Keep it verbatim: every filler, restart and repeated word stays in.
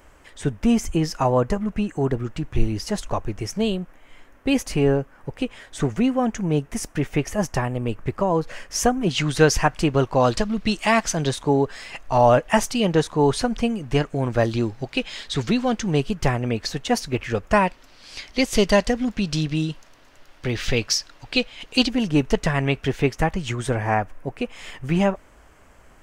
So this is our W P O W T playlist. Just copy this name, paste here. Okay, so we want to make this prefix as dynamic because some users have table called W P X underscore or S T underscore something their own value. Okay, so we want to make it dynamic. So just to get rid of that, let's say that W P D B prefix. Okay, it will give the dynamic prefix that a user have. Okay, we have